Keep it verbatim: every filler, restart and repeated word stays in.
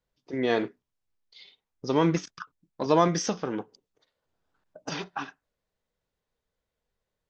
Gittim yani. O zaman biz o zaman bir sıfır mı?